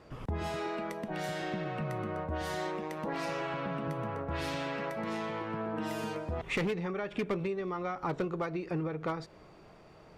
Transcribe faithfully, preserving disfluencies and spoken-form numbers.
शहीद हेमराज की पत्नी ने मांगा आतंकवादी अनवर का